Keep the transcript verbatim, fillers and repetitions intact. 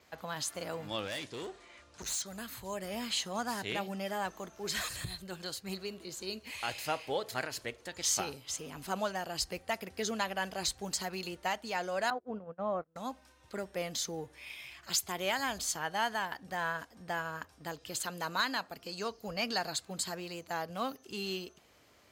Com esteu? Molt bé, i tu? Pues sona fort, eh, això de sí? pregonera de Corpus del dos mil vint-i-cinc. Et fa por, et fa respecte, què et fa? Sí, sí, em fa molt de respecte, crec que és una gran responsabilitat i alhora un honor, no? Però penso, estaré a l'alçada de, de, de, del que se'm demana, perquè jo conec la responsabilitat, no? I